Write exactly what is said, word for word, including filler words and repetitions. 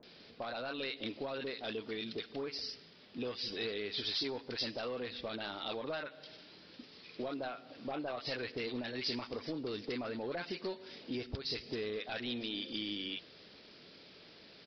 para darle encuadre a lo que después los eh, sucesivos presentadores van a abordar. Wanda, Wanda va a hacer este, un análisis más profundo del tema demográfico y después este, Arim y, y